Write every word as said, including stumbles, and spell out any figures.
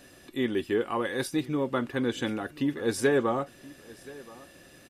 Ähnliche, aber er ist nicht nur beim Tennis Channel aktiv, er ist selber